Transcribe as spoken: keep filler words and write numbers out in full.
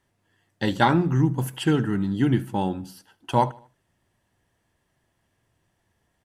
A young group of children in uniforms talk